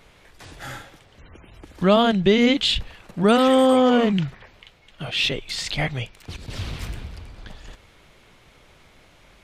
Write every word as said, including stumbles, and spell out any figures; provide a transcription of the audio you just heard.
Run, bitch! Run! Oh shit, you scared me.